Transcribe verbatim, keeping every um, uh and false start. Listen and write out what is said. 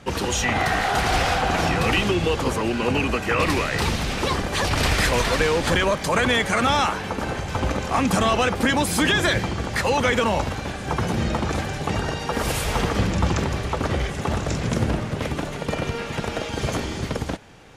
年槍のまたさを名乗るだけあるわい。ここで遅れは取れねえからな。あんたの暴れっぷりもすげえぜ郊外殿。